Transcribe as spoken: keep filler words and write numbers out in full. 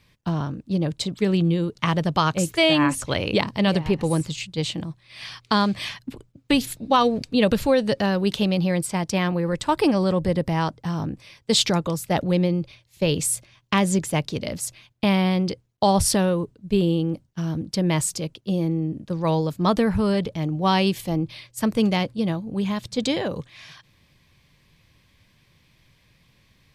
um, you know, to really new out-of-the-box exactly. things. Exactly. Yeah, and other yes. people want the traditional. Um, bef- while, you know, before the, uh, we came in here and sat down, we were talking a little bit about um, the struggles that women face as executives and also being um, domestic in the role of motherhood and wife and something that, you know, we have to do.